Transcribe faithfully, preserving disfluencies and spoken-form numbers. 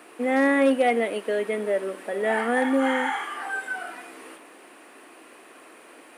Nahiga lang ikaw dyan, laro ka lang, ano?